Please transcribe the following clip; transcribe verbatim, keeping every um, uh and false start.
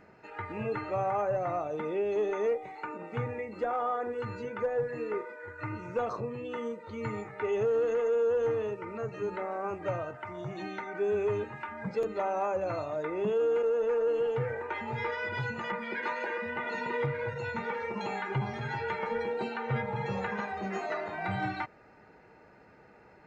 मुकाया है दिल जान जिगर जख्मी की ते नजरां दा तीर जलाया है।